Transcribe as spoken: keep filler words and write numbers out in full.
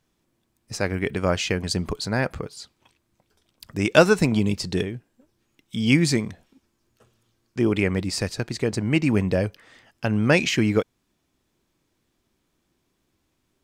this aggregate device showing as inputs and outputs. The other thing you need to do using the Audio MIDI setup is go into MIDI window and make sure you got